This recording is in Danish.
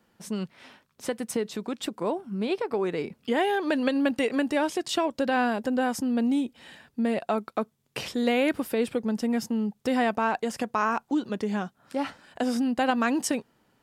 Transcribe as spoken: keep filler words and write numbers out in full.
Sådan, sæt det til too good to go. Mega god idé. Ja, ja, men, men, men, det, men det er også lidt sjovt, det der, den der sådan mani med at, at klage på Facebook. Man tænker sådan, det har jeg bare, jeg skal bare ud med det her. Ja. Altså sådan, der er der mange ting,